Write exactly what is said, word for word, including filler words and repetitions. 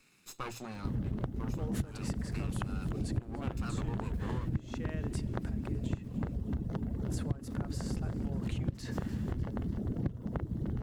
especially on first one thirty-six comes from the shared T V package. That's why it's perhaps slightly more acute.